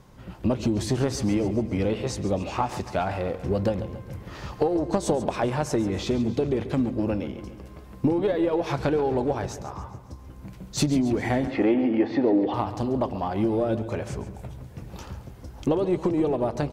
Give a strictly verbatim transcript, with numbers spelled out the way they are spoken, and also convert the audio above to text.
markii uu si rasmi ah ugu biiray xisbiga muxaafidka ah ee wadani oo uu ka soo baxay hase yeeshee muddo dheer ka miquuranayay Mooge ayaa waxa kale oo lagu haystaa sidii uu ahaan jiray iyo sida uu haatan u dhaqmaayo oo aad u kala fog labadii kun iyo labaatan